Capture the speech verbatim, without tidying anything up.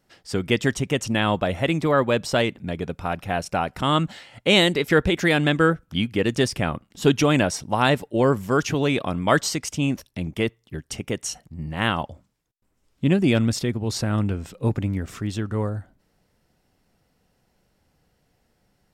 So get your tickets now by heading to our website, mega the podcast dot com. And if you're a Patreon member, you get a discount. So join us live or virtually on March sixteenth and get your tickets now. You know the unmistakable sound of opening your freezer door?